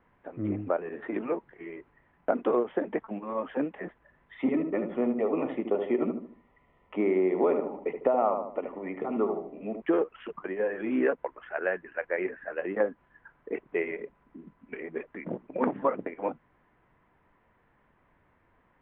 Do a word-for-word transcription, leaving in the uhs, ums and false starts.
también mm. vale decirlo, que tanto docentes como no docentes sienten frente a una situación que, bueno, está perjudicando mucho su calidad de vida por los salarios, la caída salarial este, este muy fuerte, como